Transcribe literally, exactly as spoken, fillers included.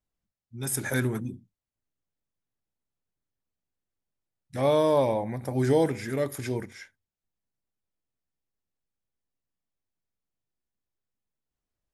الناس الحلوه دي. اه، ما انت وجورج، ايه رايك في جورج؟